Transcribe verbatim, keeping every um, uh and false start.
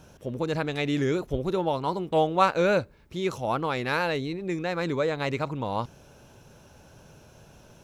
ผมควรจะทำยังไงดีหรือผมควรจะบอกน้องตรงๆว่าเออพี่ขอหน่อยนะอะไรอย่างนี้นิดนึงได้ไหมหรือว่ายังไงดีครับคุณหมอ